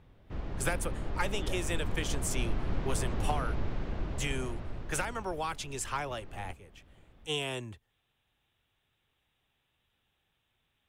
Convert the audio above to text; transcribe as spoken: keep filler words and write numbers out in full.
Because that's what I think yeah. his inefficiency was in part due. Because I remember watching his highlight package, and